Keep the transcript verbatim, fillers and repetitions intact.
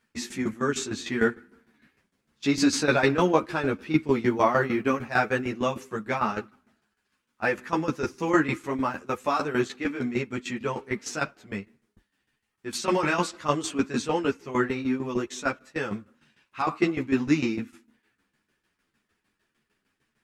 these few verses here. Jesus said, I know what kind of people you are. You don't have any love for God. I have come with authority from my, the Father has given me, but you don't accept me. If someone else comes with his own authority, you will accept him. How can you believe